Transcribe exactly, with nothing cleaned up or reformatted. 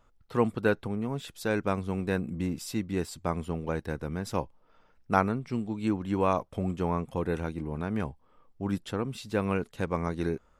트럼프 대통령은 십사일 방송된 미 씨비에스 방송과의 대담에서 나는 중국이 우리와 공정한 거래를 하길 원하며 우리처럼 시장을 개방하길